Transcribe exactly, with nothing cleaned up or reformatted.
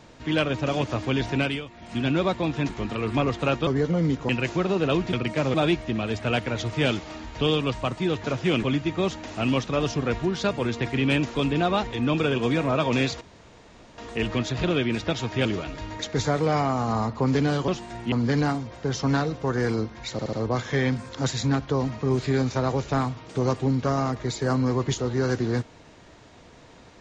Pilar de Zaragoza fue el escenario de una nueva concentración contra los malos tratos en recuerdo de la última Ricardo, la víctima de esta lacra social. Todos los partidos de tracción políticos han mostrado su repulsa por este crimen. Condenaba en nombre del gobierno aragonés el consejero de Bienestar Social, Iván. Expresar la condena de y condena personal por el salvaje asesinato producido en Zaragoza. Todo apunta a que sea un nuevo episodio de violencia.